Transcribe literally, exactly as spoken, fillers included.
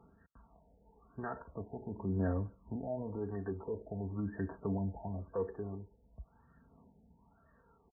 Not specifically, no. He only gave me the gist of his research the one time I spoke to him.